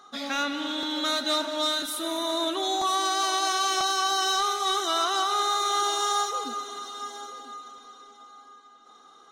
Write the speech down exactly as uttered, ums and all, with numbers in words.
محمد رسول